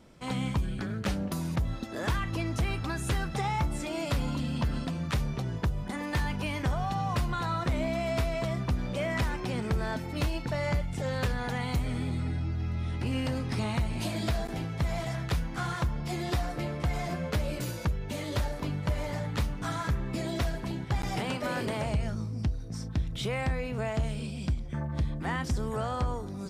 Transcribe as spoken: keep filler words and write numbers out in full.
Cherry red, match the rose